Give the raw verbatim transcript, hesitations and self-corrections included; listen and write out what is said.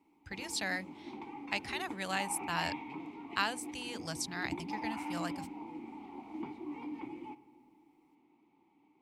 producer, I kind of realized that as the listener, I think you're going to feel like a